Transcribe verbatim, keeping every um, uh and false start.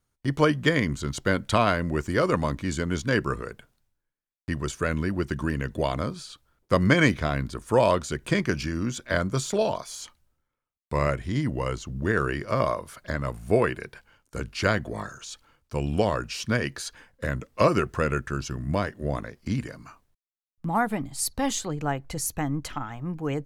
He played games and spent time with the other monkeys in his neighborhood. He was friendly with the green iguanas, the many kinds of frogs, the kinkajous, and the sloths. But he was wary of and avoided the jaguars, the large snakes, and other predators who might want to eat him. Marvin especially liked to spend time with